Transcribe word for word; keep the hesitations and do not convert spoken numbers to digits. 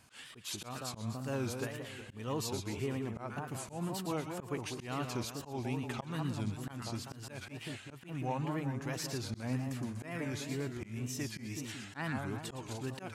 which starts on Thursday. We'll also be hearing about the performance work for which the artists Pauline Cummins and Francis Mazzetti have been wandering dressed as men through various European cities, and we'll talk to the Dutch